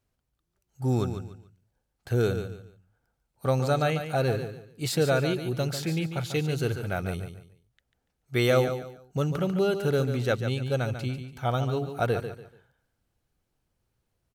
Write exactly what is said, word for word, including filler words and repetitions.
गुन, धोन, रंजानाय आरो इसोरारि उदांस्रीनि फारसे नोजोर होनानै, बेयाव मोनफ्रोमबो धोरोम बिजाबनि गोनांथि थानांगौ आरो